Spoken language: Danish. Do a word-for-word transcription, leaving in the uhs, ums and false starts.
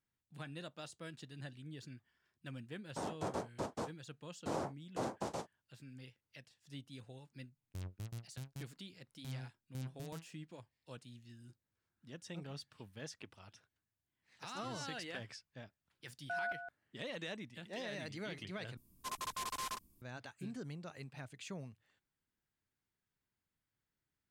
hvor han netop bare spørger til den her linje, sådan, nå, men hvem er så, øh, hvem er så Boss og hvem er Milo? Og sådan med, at fordi de er hårde, men altså, det er jo fordi, at de er nogle hårde typer, og de er hvide. Jeg tænker okay. også på vaskebræt. Ah, sixpacks. Ja. ja. Ja, fordi hakke. Ja, ja, det er de. de. Ja, ja, ja, ja, de var, virkelig, de var ikke... Ja. Der er intet mindre end perfektion.